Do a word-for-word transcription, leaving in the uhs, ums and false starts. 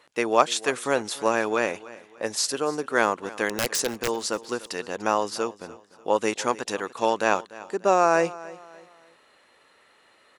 They watched their friends fly away, and stood on the ground with their necks and bills uplifted and mouths open, while they trumpeted or called out, "Goodbye!"